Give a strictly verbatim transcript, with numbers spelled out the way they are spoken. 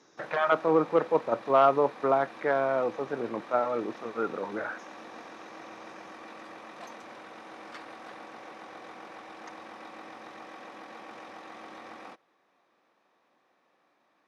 La cara, todo el cuerpo tatuado, flaca, o sea, se le notaba el uso de drogas.